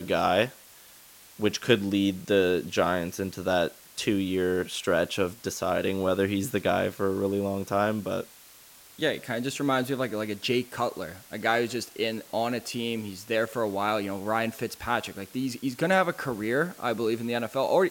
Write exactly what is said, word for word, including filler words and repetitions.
guy, which could lead the Giants into that two-year stretch of deciding whether he's the guy for a really long time. But yeah, it kind of just reminds me of like like a Jay Cutler, a guy who's just in on a team. He's there for a while. You know, Ryan Fitzpatrick. Like these, he's gonna have a career, I believe, in the N F L. Or